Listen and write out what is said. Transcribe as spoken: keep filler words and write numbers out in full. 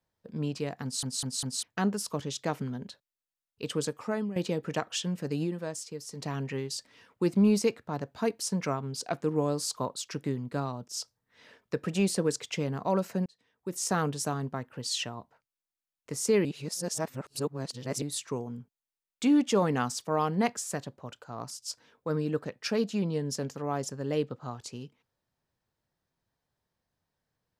media and, and the Scottish Government. It was a Chrome Radio production for the University of St Andrews, with music by the pipes and drums of the Royal Scots Dragoon Guards. The producer was Katrina Oliphant, with sound design by Chris Sharp. The series is drawn. Do join us for our next set of podcasts when we look at trade unions and the rise of the Labour Party,